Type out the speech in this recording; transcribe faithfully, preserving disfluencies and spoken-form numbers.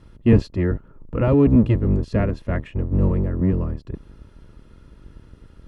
Yes, dear, but I wouldn't give him the satisfaction of knowing I realized it.